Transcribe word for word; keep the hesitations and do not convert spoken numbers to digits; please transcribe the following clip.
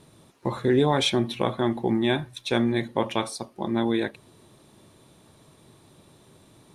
"Pochyliła się trochę ku mnie, w ciemnych oczach zapłonęły jakieś